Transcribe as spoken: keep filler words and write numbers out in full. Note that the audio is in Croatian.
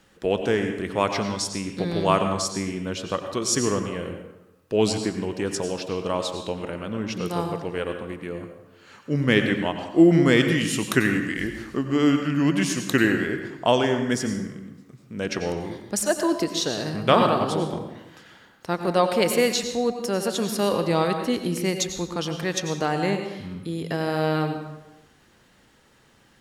pote i prihvaćenosti i popularnosti i nešto tako. To sigurno nije pozitivno utjecalo što je odrasao u tom vremenu i što je da. to vrlo vjerojatno vidio u medijima. U mediji su krivi, ljudi su krivi, ali mislim, nećemo... Pa sve to utječe. Da, apsolutno. Tako da, ok, sljedeći put, sad ćemo se odjaviti i sljedeći put, kažem, krećemo dalje mm. i... Uh,